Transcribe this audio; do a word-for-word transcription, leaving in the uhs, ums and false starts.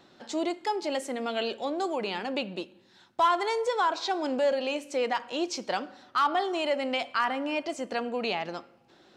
ചുരുക്കം ചില സിനിമകളിൽ ഒന്നുകൂടിയാണ് ബിഗ് ബി. പതിനഞ്ച് വർഷം മുൻപ് റിലീസ് ചെയ്ത ഈ ചിത്രം അമൽ നീരദിന്റെ അരങ്ങേറ്റ ചിത്രം കൂടിയായിരുന്നു.